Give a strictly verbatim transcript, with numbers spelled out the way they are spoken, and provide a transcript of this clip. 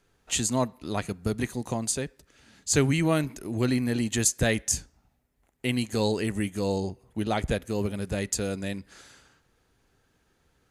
which is not like a biblical concept. So we won't willy-nilly just date any girl, every girl. We like that girl, we're going to date her, and then